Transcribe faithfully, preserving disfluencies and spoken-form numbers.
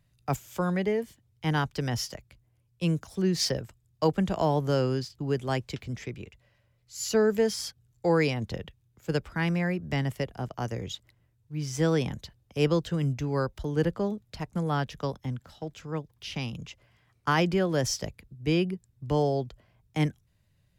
affirmative and optimistic, inclusive, open to all those who would like to contribute, service-oriented for the primary benefit of others, resilient, able to endure political, technological, and cultural change, idealistic, big, bold, and